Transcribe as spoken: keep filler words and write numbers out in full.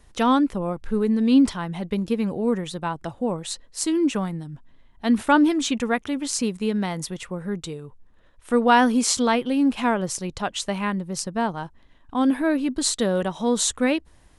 John Thorpe, who in the meantime had been giving orders about the horse, soon joined them, and from him she directly received the amends which were her due. For while he slightly and carelessly touched the hand of Isabella, on her he bestowed a whole scrape